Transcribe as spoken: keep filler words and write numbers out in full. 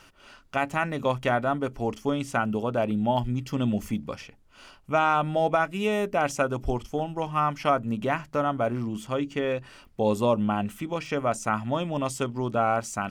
قطعا نگاه کردن به پورتفوی این صندوق‌ها در این ماه میتونه مفید باشه و مابقی درصد پورتفوم رو هم شاید نگه دارم برای روزهایی که بازار منفی باشه و سهمای مناسب رو در صنعت